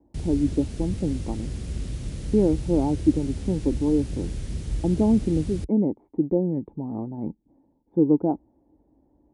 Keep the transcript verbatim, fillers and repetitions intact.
tell you just one thing, Bunny." Here her eyes began to twinkle joyously. "I'm going to Missus Innett's to dinner tomorrow night, so look out."